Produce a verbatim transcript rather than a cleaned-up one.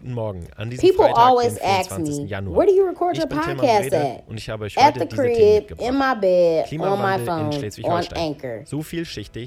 Morgen an diesem People Freitag, always den vierundzwanzigsten Januar. Where do you record your podcast at? Und ich habe euch at heute the crib, in my bed, on my phone, on Anchor. So vielschichtig.